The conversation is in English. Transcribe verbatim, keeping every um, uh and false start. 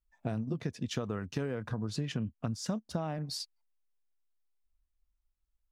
and look at each other and carry a conversation. And sometimes